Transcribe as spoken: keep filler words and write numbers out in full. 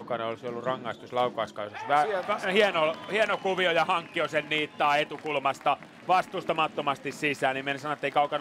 Jokainen olisi ollut rangaistus laukauskaisussa. Hieno, hieno kuvio ja Hankki on sen niittaa etukulmasta vastustamattomasti sisään, niin menen sanoa, että ei Kaukana